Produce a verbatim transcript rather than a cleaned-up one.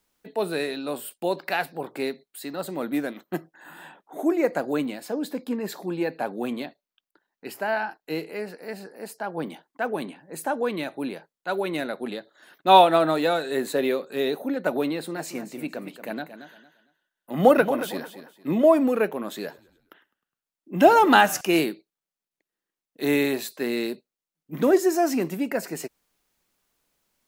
de los podcasts porque si no se me olvidan. Julia Tagüeña, ¿sabe usted quién es Julia Tagüeña? Está, eh, es, es, es Tagüeña, Tagüeña, es Tagüeña Julia, Tagüeña la Julia. No, no, no, ya en serio, eh, Julia Tagüeña es una científica, una científica mexicana, mexicana muy reconocida, muy, reconocida, muy, muy reconocida. Nada más que, este, no es de esas científicas que se